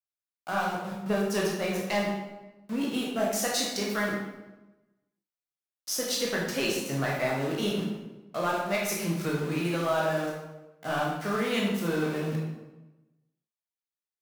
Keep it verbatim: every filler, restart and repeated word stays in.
um, those sorts of things. And we eat like such a different, such different tastes in my family. We eat a lot of Mexican food. We eat a lot of um, Korean food, and